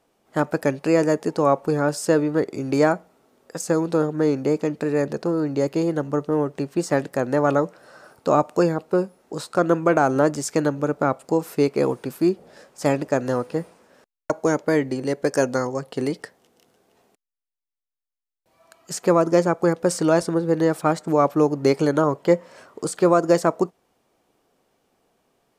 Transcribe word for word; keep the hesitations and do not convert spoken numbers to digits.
यहाँ पे कंट्री आ जाती है। तो आपको यहाँ से अभी मैं इंडिया से हूँ तो मैं इंडिया की कंट्री रहते तो इंडिया के ही नंबर पे मैं ओ टी पी सेंड करने वाला हूँ। तो आपको यहाँ पे उसका नंबर डालना जिसके नंबर पे आपको fake O T P send करने होंगे। आपको यहाँ पे डिले पे करना होगा क्लिक। इसके बाद गाइस आपको यहाँ पे स्लो है समझ में या फास्ट वो आप लोग देख लेना ओके। उसके बाद गाइस आपको